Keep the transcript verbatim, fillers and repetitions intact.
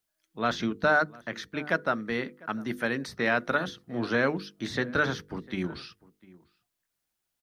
La ciutat explica també amb diferents teatres, museus i centres esportius.